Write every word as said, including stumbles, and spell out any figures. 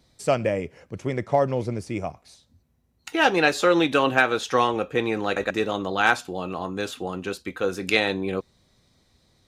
Sunday between the Cardinals and the Seahawks? Yeah, I mean, I certainly don't have a strong opinion like I did on the last one, on this one, just because, again, you know,